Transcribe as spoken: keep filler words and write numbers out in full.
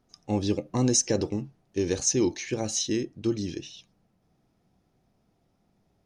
Environ un escadron est versé au cuirassiers d'Olivet.